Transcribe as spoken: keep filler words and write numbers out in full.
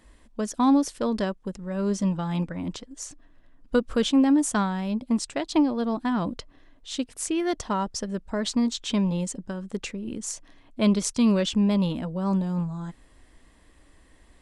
was almost filled up with rose and vine branches. But pushing them aside and stretching a little out, she could see the tops of the parsonage chimneys above the trees, and distinguish many a well-known lot.